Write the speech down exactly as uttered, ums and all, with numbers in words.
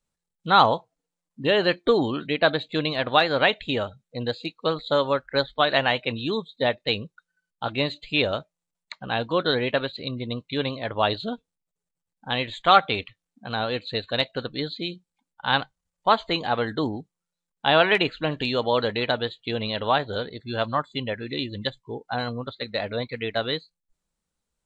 Now, there is a tool, Database Tuning Advisor, right here in the S Q L Server Trace file, and I can use that thing against here. And I'll go to the Database Engineering Tuning Advisor, and it started. And now it says connect to the P C. And first thing I will do, I already explained to you about the Database Tuning Advisor. If you have not seen that video, you can just go, and I'm going to select the Adventure Database.